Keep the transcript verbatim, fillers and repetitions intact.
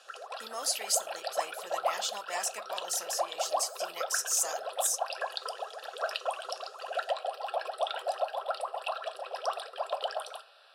He most recently played for the National Basketball Association's Phoenix Suns.